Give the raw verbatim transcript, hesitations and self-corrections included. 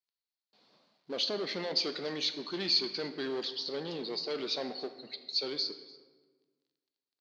Масштабы финансово-экономического кризиса и темпы его распространения заставили самых опытных специалистов